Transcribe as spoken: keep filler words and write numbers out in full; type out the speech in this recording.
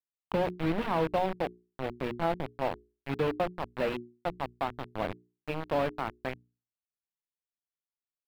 各院校當局和其他同學遇到不合理、不合法行為，應該發聲。